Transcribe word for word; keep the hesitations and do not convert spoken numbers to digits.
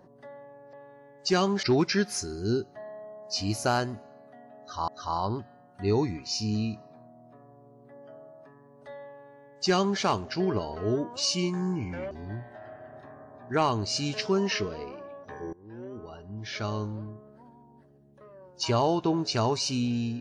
姜叔之词其三，唐唐刘禹锡。江上朱楼新雨，让惜春水胡闻声。桥东桥西